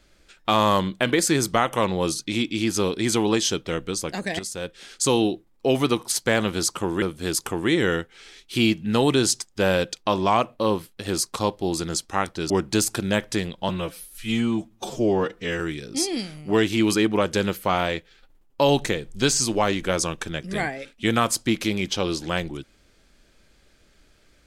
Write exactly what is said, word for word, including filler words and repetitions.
Um, and basically his background was he he's a he's a relationship therapist, like okay. I just said. So over the span of his career, of his career, he noticed that a lot of his couples in his practice were disconnecting on a few core areas mm. where he was able to identify, okay, this is why you guys aren't connecting. Right. You're not speaking each other's language.